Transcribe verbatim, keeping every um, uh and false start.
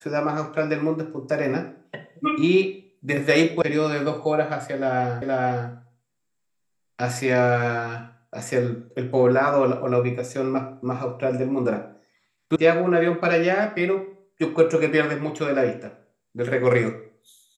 ciudad más austral del mundo es Punta Arenas, y desde ahí, pues, periodo de dos horas hacia la, la hacia, hacia el, el poblado o la, o la ubicación más, más austral del mundo. Tú te hago un avión para allá, pero yo encuentro que pierdes mucho de la vista, del recorrido.